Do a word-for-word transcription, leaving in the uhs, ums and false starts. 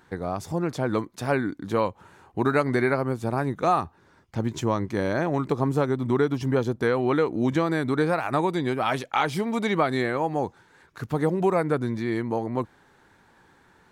제가 선을 잘 넘, 잘 저 오르락 내리락 하면서 잘 하니까 다비치와 함께 오늘 또 감사하게도 노래도 준비하셨대요. 원래 오전에 노래 잘 안 하거든요. 좀 아쉬, 아쉬운 분들이 많이 해요. 뭐 급하게 홍보를 한다든지 뭐 뭐